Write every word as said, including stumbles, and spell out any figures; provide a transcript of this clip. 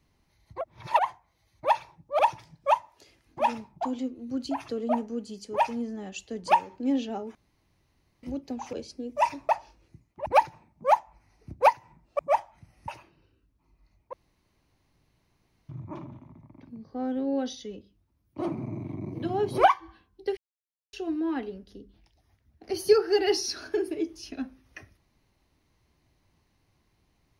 Блин, то ли будить, то ли не будить. Вот я не знаю, что делать. Мне жалко. Вот там что снится. Хороший. Да, все, да, все маленький. Все хорошо, зайчок.